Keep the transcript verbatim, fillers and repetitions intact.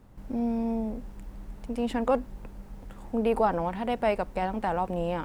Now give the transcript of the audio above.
อืมจริงๆฉันก็คงดีกว่าเนาะถ้าได้ไปกับแกตั้งแต่รอบนี้อ่ะ